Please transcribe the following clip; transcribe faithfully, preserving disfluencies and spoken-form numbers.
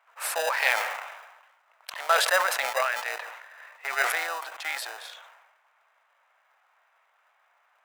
for him. In most everything Brian did, he revealed Jesus.